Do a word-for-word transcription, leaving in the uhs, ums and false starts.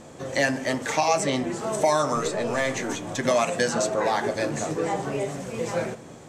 and, and causing farmers and ranchers to go out of business for lack of income.